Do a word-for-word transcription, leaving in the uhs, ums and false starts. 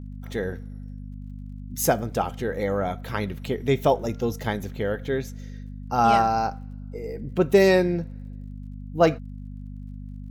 Doctor, Seventh Doctor era kind of char- they felt like those kinds of characters. Uh, yeah. But then, like,